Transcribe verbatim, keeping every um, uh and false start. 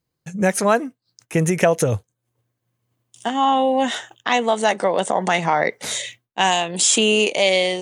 Next one, Kinsey Kelto. Oh, I love that girl with all my heart. Um, she is